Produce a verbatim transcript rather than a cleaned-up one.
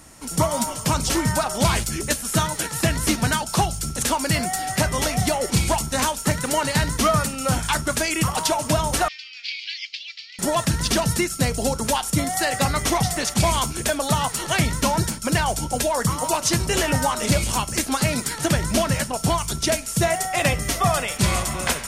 Rome, country, web life. It's the sound, sensei, man, out cold. It's coming in heavily, yo. Rock the house, take the money and run. Aggravated, a job well done. Brought to justice, neighborhood, the white skin said, gonna crush this crime in my life. I ain't done, but now I'm worried. I'm watching the little one. Hip hop is my aim to make money, as my partner Jake said. It ain't funny.